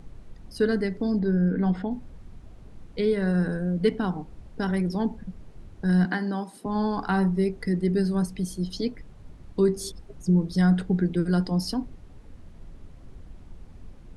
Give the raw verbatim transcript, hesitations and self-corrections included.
Cela dépend de l'enfant et euh, des parents. Par exemple, euh, un enfant avec des besoins spécifiques, autisme ou bien trouble de l'attention,